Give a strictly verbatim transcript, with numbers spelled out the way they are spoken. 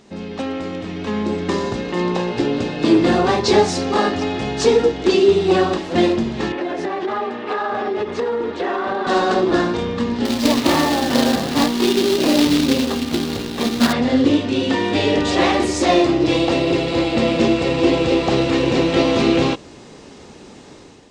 You know I just want to be your friend, 'cause I like our little drama to have a happy ending and finally be fear transcending.